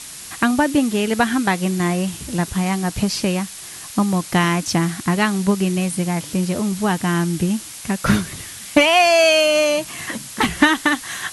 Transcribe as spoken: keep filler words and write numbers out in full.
Ang babengele bahamba ke naye lapha ngaphesheya omogatsha akangibuki neze kahle nje ungibuka kambi kakhulu. Hey